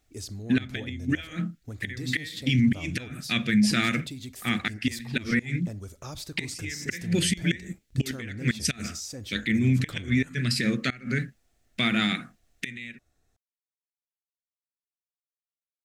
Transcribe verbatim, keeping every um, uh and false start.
La película creo que invita a pensar a, a quienes la ven que siempre es posible volver a comenzar, o sea que nunca la vida es demasiado tarde para tener